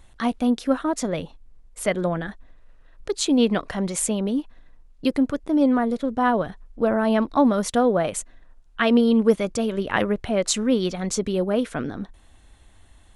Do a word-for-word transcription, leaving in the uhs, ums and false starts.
"I thank you heartily," said Lorna, "but you need not come to see me. You can put them in my little bower, where I am almost always. I mean with it daily I repair to read and to be away from them."